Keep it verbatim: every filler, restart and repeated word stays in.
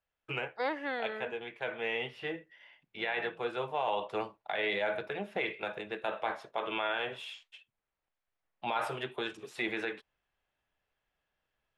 né? Uhum. Academicamente. E aí depois eu volto. Aí é o que eu tenho feito, né? Tenho tentado participar do mais, o máximo de coisas possíveis aqui.